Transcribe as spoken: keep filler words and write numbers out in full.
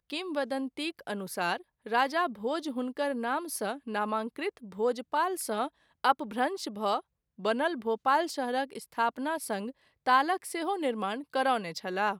किंवदन्तीक अनुसार राजा भोज हुनकर नामसँ नामांकृत भोजपालसँ अपभ्रंश भऽ बनल भोपाल शहरक स्थापना सङ्ग तालक सेहो निर्माण करौने छलाह।